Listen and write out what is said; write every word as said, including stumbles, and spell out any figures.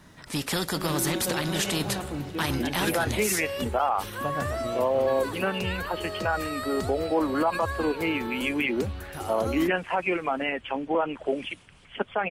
Wie Kierkegaard selbst eingesteht, ein Ärgernis. 어, 이는 사실 지난 그 몽골 울란바토르 회의 이후에 어, 일 년 사 개월 만에 정부 간 공식 협상이